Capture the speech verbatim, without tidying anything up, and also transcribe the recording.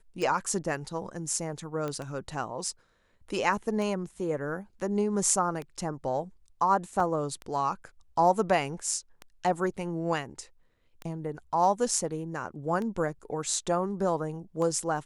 the Occidental and Santa Rosa hotels, the Athenaeum Theater, the new Masonic Temple, Odd Fellows Block, all the banks, everything went. And in all the city, not one brick or stone building was left